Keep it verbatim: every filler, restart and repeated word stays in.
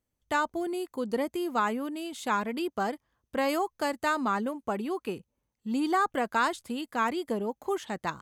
ટાપુની કુદરતી વાયુની શારડી પર પ્રયોગ કરતાં માલૂમ પડ્યું કે, લીલા પ્રકાશથી કારીગરો ખુશ હતા.